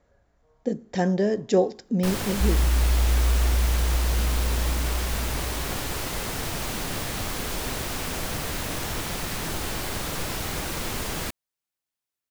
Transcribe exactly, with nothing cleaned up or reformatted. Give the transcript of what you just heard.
The thunder jolted me awake.